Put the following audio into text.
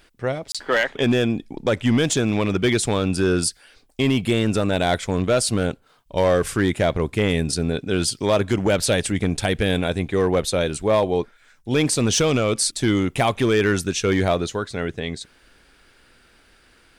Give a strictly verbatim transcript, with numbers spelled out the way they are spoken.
perhaps? Correct. And then, like you mentioned, one of the biggest ones is any gains on that actual investment are free capital gains. And there's a lot of good websites where you can type in, I think your website as well, well, links on the show notes to calculators that show you how this works and everything.